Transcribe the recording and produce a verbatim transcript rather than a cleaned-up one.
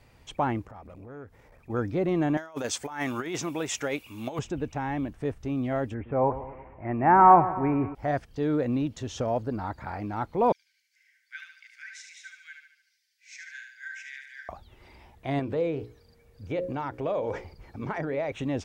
spine problem. We're, we're getting an arrow that's flying reasonably straight most of the time at fifteen yards or so, and now we have to and need to solve the knock high, knock low. Well, if I see someone shoot an air shaft arrow and they get knocked low, my reaction is,